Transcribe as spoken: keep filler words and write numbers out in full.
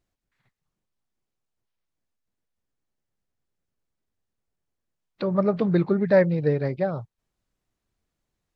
तो मतलब तुम बिल्कुल भी टाइम नहीं दे रहे क्या?